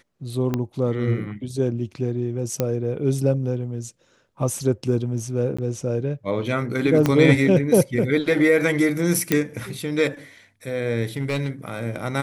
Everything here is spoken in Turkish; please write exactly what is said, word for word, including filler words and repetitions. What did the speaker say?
Zorlukları, Hmm. güzellikleri vesaire, özlemlerimiz, hasretlerimiz ve vesaire. Hocam öyle bir Biraz konuya böyle girdiniz ki, öyle bir yerden girdiniz ki şimdi e, şimdi benim e,